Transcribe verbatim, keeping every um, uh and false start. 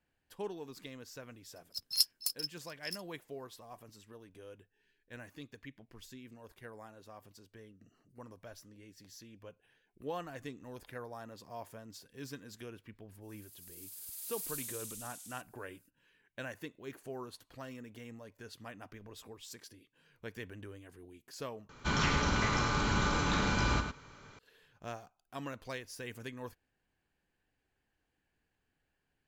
Total of this game is seventy-seven. It's just like, I know Wake Forest offense is really good, and I think that people perceive North Carolina's offense as being one of the best in the A C C, but one, I think North Carolina's offense isn't as good as people believe it to be. Still pretty good, but not not great. And I think Wake Forest playing in a game like this might not be able to score sixty like they've been doing every week. So uh, I'm going to play it safe. I think North